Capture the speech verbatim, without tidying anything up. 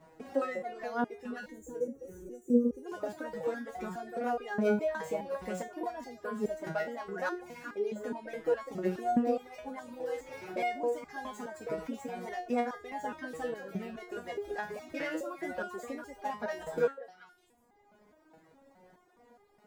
vectores del programa pequeños antecedentes los kilómetros que se fueron desplazando rápidamente hacia los que sentimos entonces hacia el Valle de Aburrá. En este momento la temperatura tiene unas nubes eh, muy cercanas a la superficie de la Tierra, apenas alcanzan los dos mil metros de altura. Y revisamos entonces qué nos espera para las próximas